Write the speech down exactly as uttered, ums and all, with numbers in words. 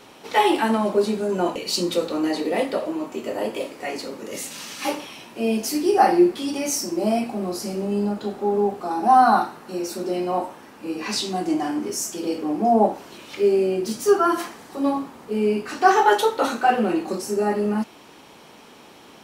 大体あのご自分の身長と同じぐらいと思っていただいて大丈夫です。はい、えー、次は雪ですね。この背縫いのところから、えー、袖の、えー、端までなんですけれども、えー、実はこの、えー、肩幅ちょっと測るのにコツがあります。